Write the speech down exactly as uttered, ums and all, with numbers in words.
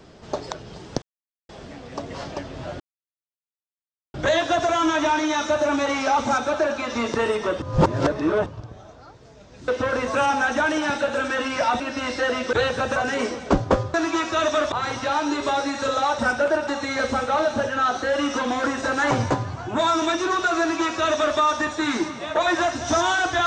बेकदरा ना जानिया कदर मेरी आसा कदर की थी तेरी कदर थोड़ी सा ना जानिया कदर मेरी आसी थी तेरी बेकदर नहीं जिंदगी कर पर भाई जान दी बाजी तो लाठ कदर दी असा गल सजना तेरी को मोड़ी तो नहीं वांग मजनू तो जिंदगी कर बर्बाद दी।